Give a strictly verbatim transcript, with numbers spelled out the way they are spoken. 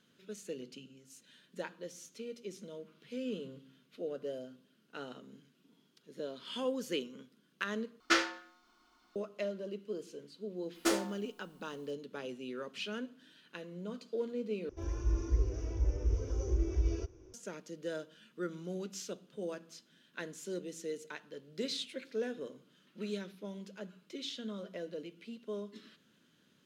facilities that the state is now paying for the, um, the housing and for elderly persons who were formerly abandoned by the eruption, and not only the started the remote support and services at the district level, we have found additional elderly people